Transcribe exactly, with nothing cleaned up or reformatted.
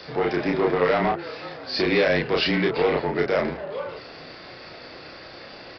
Por este tipo de programa sería imposible poderlos concretarlo.